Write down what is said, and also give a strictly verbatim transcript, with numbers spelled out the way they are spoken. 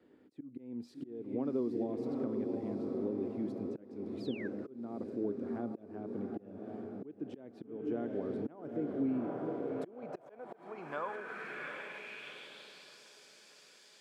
two-game skid, one of those losses coming at the hands of the lowly Houston Texans. You simply could not afford to have that happen again with the Jacksonville Jaguars. And now I think we, do we definitively know